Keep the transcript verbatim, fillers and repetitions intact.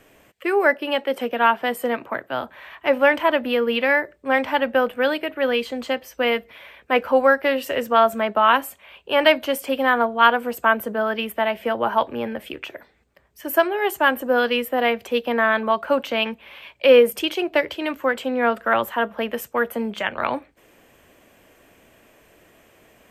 Through working at the ticket office and at Portville, I've learned how to be a leader, learned how to build really good relationships with my coworkers as well as my boss, and I've just taken on a lot of responsibilities that I feel will help me in the future. So some of the responsibilities that I've taken on while coaching is teaching thirteen and fourteen year old girls how to play the sports in general,